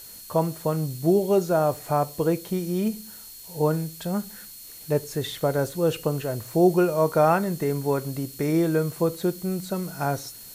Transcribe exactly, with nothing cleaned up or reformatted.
kommt von Bursa fabricii und äh, letztlich war das ursprünglich ein Vogelorgan, in dem wurden die B-Lymphozyten zum ersten